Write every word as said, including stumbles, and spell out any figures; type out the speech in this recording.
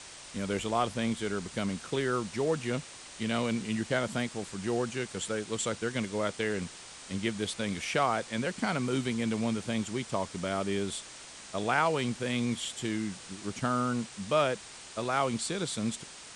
You know, there's a lot of things that are becoming clear. Georgia, you know, and, and you're kind of thankful for Georgia because it looks like they're going to go out there and, and give this thing a shot. And they're kind of moving into one of the things we talked about is allowing things to return, but allowing citizens to